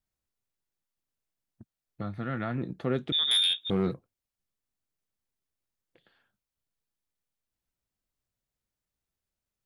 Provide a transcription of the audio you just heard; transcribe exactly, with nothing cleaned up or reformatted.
まあ、それはラン、トレッド取るの。